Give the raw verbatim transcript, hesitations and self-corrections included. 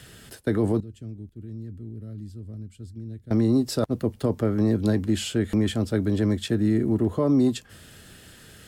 tego wodociągu, który nie był realizowany przez gminę Kamienica, no to to pewnie w najbliższych miesiącach będziemy chcieli uruchomić.